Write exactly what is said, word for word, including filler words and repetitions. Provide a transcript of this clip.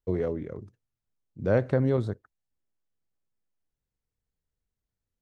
أوي أوي أوي. ده كميوزك.